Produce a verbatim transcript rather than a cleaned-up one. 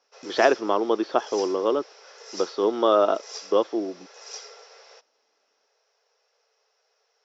مش عارف المعلومة دي صح ولا غلط، بس هم ضافوا